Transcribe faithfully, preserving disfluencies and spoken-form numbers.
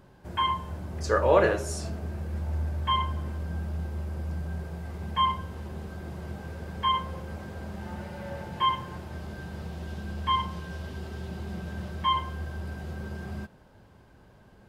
Sir Otis?